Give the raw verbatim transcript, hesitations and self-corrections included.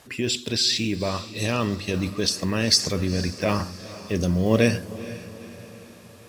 Più espressiva e ampia di questa maestra di verità e d'amore?